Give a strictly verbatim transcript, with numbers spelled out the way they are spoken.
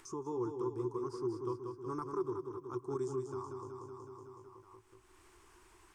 Il suo volto, ben conosciuto, non ha prodotto alcun risultato.